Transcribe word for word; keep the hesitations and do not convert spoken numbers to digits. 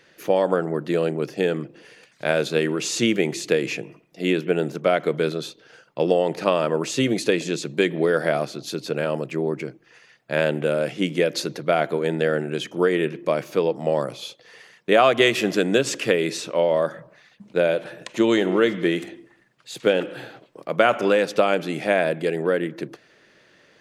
farmer, and we're dealing with him as a receiving station. He has been in the tobacco business a long time. A receiving station is just a big warehouse that sits in Alma, Georgia, and uh, he gets the tobacco in there, and it is graded by Philip Morris. The allegations in this case are that Julian Rigby spent about the last dimes he had getting ready to